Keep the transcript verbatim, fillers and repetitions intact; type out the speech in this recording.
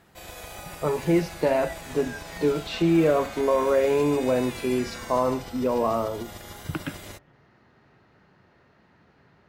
On his death, the Duchy of Lorraine went to his aunt Yolande.